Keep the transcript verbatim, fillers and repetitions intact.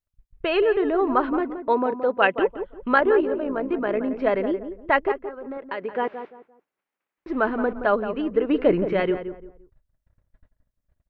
పేలుడులో మహ్మద్ ఒమర్తో పాటు మరో ఇరవై మంది మరణించారని తఖత్ గవర్నర్ అధికారి మహమ్మద్ తౌహీదీ ధృవీకరించారు.